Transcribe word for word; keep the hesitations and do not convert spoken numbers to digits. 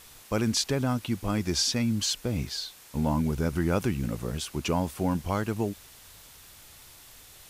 but instead occupy the same space, along with every other universe which all form part of a